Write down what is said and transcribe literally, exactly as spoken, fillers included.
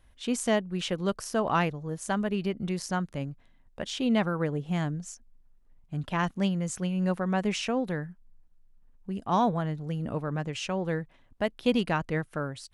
She said we should look so idle if somebody didn't do something, but she never really hems. And Kathleen is leaning over Mother's shoulder. We all wanted to lean over Mother's shoulder, but Kitty got there first.